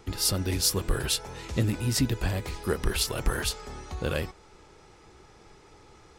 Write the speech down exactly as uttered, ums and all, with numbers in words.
Sunday slippers and the easy-to-pack gripper slippers that I